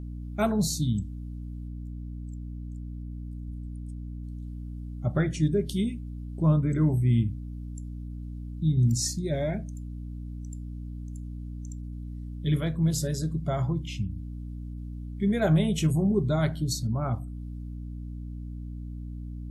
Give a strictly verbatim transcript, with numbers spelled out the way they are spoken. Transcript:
Anuncie. A partir daqui, quando ele ouvir iniciar, ele vai começar a executar a rotina. Primeiramente, eu vou mudar aqui o semáforo